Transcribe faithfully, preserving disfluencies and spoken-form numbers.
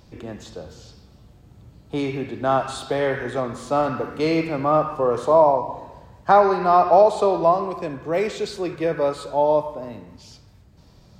against us. He who did not spare his own Son, but gave him up for us all, how will he not also along with him graciously give us all things?